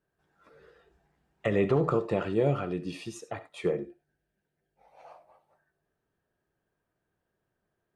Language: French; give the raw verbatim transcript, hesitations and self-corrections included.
Elle est donc antérieure à l'édifice actuel.